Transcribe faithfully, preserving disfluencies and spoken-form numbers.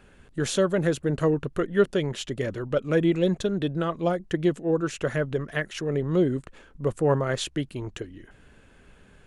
Your servant has been told to put your things together, but Lady Linton did not like to give orders to have them actually moved before my speaking to you."